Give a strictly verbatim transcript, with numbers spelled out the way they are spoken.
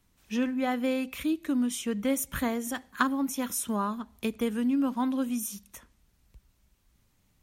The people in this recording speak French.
Je lui avais écrit que Monsieur Desprez, avant-hier soir, était venu me rendre visite.